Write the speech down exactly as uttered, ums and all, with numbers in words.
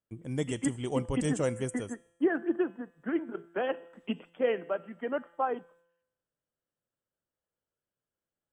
negatively it, on it, potential it is, investors. It is, yes, it is doing the best it can, but you cannot fight